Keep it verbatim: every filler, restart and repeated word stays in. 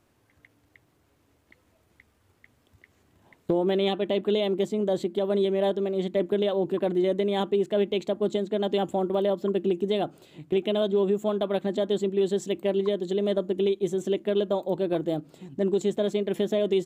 तो मैंने यहाँ पे टाइप कर लिया एम के सिंह दस इक्यावन, ये मेरा है तो मैंने इसे टाइप कर लिया, ओके कर दीजिए। देन यहाँ पे इसका भी टेक्स्ट आपको चेंज करना है तो यहाँ फॉन्ट वाले ऑप्शन पे क्लिक कीजिएगा। क्लिक करने के बाद जो भी फॉन्ट आप रखना चाहते हो सिंपली उसे सिलेक्ट कर लीजिए। तो चलिए मैं तब तक के लिए इसे सिलेक्ट कर लेता हूँ, ओके करते हैं। देन कुछ इस तरह से इंटरफेस आएगा। तो